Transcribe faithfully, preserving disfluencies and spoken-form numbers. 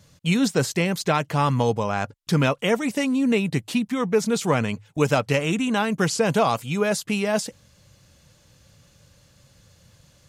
Use the Stamps dot com mobile app to mail everything you need to keep your business running with up to eighty-nine percent off U S P S